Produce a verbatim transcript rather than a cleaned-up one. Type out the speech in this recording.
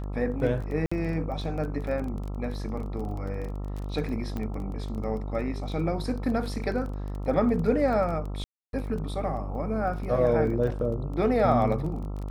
فاهمني؟ فاهم إيه عشان ندي فاهم نفسي برضو إيه شكل جسمي يكون اسمه دوت كويس، عشان لو سبت نفسي كده تمام الدنيا مش هتفلت بسرعة ولا في أي اه حاجة، والله فعلا. الدنيا على مم. طول.